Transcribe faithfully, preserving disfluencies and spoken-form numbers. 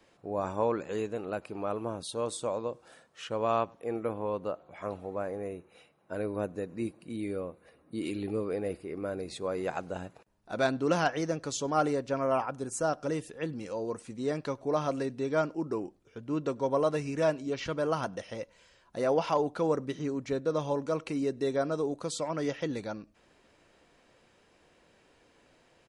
waa hawl ciidan laakiin maalmaha soo socdo shabaab indhahooda waxaan hubaa inay anigu hadda dhiig iyo iyo ilimoba inay ka imaanayso ay caddahay abaanduulaha ciidanka Soomaaliya General Cabdirasaaq Khaliif Cilmi oo warfidiyeenka kula hadlay deegaan u dhow xuduudda gobolada Hiiraan iyo Shabeellaha Dhexe ayaa waxa uu ka warbixiyay ujeedada howlgalka iyo deegaanada uu ka soconayo xilligan